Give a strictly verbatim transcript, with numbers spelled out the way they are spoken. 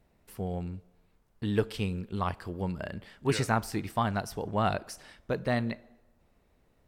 form looking like a woman, which yeah. is absolutely fine. That's what works. But then